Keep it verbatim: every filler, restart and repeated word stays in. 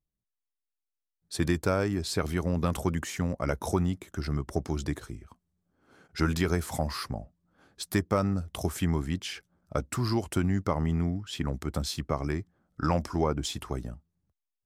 Ces détails serviront d'introduction à la chronique que je me propose d'écrire. Je le dirai franchement, Stepan Trofimovitch a toujours tenu parmi nous, si l'on peut ainsi parler, l'emploi de citoyen.